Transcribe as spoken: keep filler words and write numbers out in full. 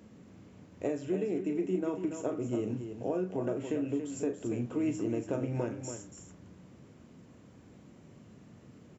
As drilling activity now picks up again, oil production looks set to increase in the coming months.